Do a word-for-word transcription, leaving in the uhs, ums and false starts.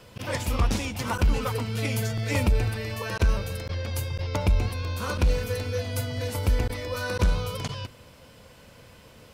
Flex when I need you, I feel like I'm caged in. I'm living in the mystery world.